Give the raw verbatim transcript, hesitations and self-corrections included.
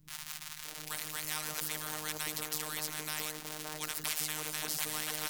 Rang, rang out in the fever, I read nineteen stories in a night. Would have consumed this like